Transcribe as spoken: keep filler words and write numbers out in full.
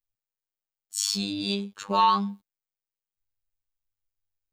起床，